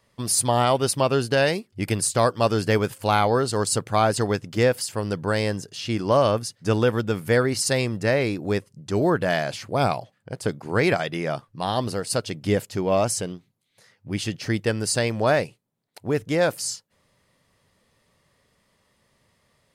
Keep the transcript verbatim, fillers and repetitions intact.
Smile this Mother's Day. You can start Mother's Day with flowers or surprise her with gifts from the brands she loves, delivered the very same day with DoorDash. Wow, that's a great idea. Moms are such a gift to us, and we should treat them the same way, with gifts.